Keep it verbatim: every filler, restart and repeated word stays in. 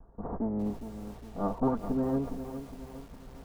the uh, horse command.